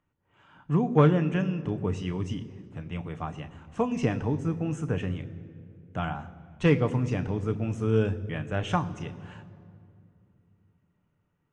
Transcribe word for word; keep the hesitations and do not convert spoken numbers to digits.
如果认真读过《西游记》，肯定会发现风险投资公司的身影。当然，这个风险投资公司远在上界，